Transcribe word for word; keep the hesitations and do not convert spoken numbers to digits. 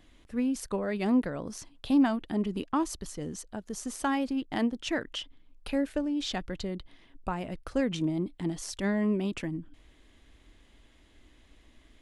Three score young girls came out under the auspices of the society and the church, carefully shepherded by a clergyman and a stern matron.